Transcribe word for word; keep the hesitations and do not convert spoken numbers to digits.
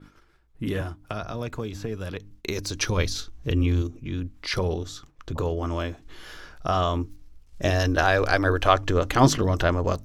Yeah, I, I like how you say that. It, it's a choice, and you you chose to go one way. Um, and I, I remember talking to a counselor one time about